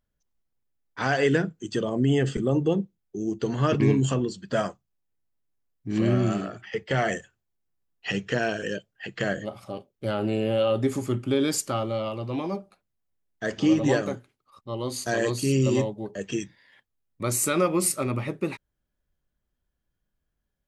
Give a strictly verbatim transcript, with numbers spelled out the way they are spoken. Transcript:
عائلة إجرامية في لندن، وتوم هاردي هو مم. المخلص بتاعه. مم. فحكاية حكاية حكاية. لا خ... يعني اضيفه في البلاي ليست على على ضمانك. على أكيد يا مان. ضمانتك، خلاص خلاص ده أكيد موجود. أكيد. بس انا بص، انا بحب